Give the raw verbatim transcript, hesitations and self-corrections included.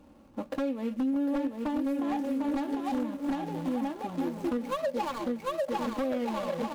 Okay, maybe we will find out.